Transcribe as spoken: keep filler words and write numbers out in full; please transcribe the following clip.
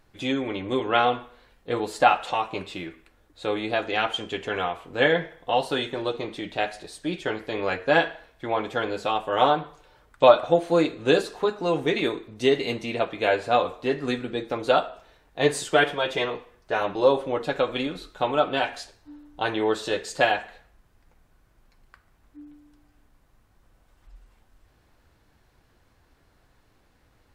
do when you move around, it will stop talking to you. So you have the option to turn it off there. Also, you can look into text-to-speech or anything like that if you want to turn this off or on. But hopefully this quick little video did indeed help you guys out. If it did, leave it a big thumbs up and subscribe to my channel down below for more tech out videos coming up next on Your Six Tech.